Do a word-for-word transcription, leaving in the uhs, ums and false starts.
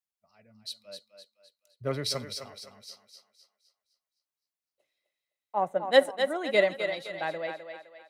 items, but those are some of the top songs. Awesome. That's, that's really good information, by the way.